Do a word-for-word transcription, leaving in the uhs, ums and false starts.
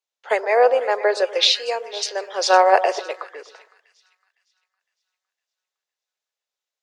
primarily members of the Shia Muslim Hazara ethnic group.